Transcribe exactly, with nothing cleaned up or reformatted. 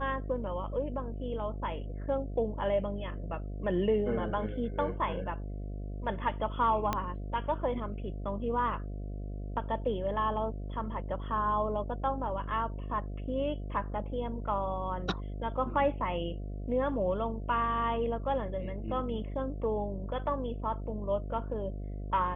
มากจนแบบว่าเอ้ยบางทีเราใส่เครื่องปรุงอะไรบางอย่างแบบเหมือนลืมอ่ะบางทีต้องใส่แบบเหมือนผัดกะเพราอะค่ะตั๊กก็เคยทำผิดตรงที่ว่าปกติเวลาเราทำผัดกะเพราเราก็ต้องแบบว่าอ้าวผัดพริกผัดกระเทียมก่อนแล้วก็ค่อยใส่เนื้อหมูลงไปแล้วก็หลังจากนั้นก็มีเครื่องปรุงก็ต้องมีซอสปรุงรสก็คืออ่า